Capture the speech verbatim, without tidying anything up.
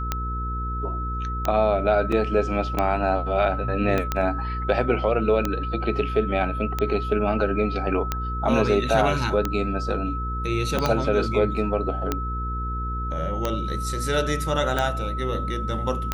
اه لا ديت لازم اسمع عنها بقى، لان انا بحب الحوار اللي هو فكره الفيلم، يعني فك- فكره فيلم هانجر جيمز حلوه، عامله اه زي هي بتاع سكواد شبه جيم مثلا. هي شبه هانجر مسلسل سكواد جيمز. جيم برضه حلو. هو السلسلة دي اتفرج عليها هتعجبك جدا برضو.